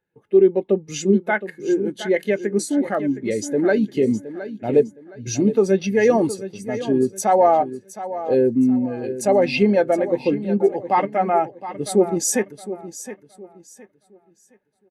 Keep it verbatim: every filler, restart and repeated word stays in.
który, bo to brzmi tak, czy jak ja tego słucham, ja jestem laikiem, ale brzmi to zadziwiająco, to znaczy cała, um, cała ziemia danego holdingu oparta na dosłownie set,